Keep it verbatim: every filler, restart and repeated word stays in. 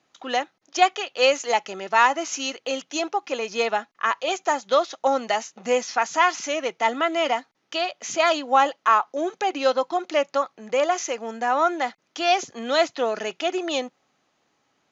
ya que es la que me va a decir el tiempo que le lleva a estas dos ondas desfasarse de tal manera que sea igual a un periodo completo de la segunda onda, que es nuestro requerimiento